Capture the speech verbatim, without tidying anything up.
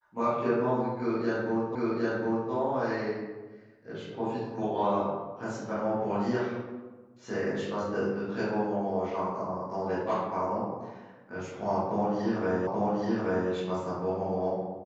Moi, actuellement, vu qu'il y a le beau qu'il y a le beau temps et heu, je profite pour, heu, principalement pour lire. C'est je passe de de très bons moments au jardin dans les parcs, pardon. Heu, je prends un bon livre et et je passe un bon moment.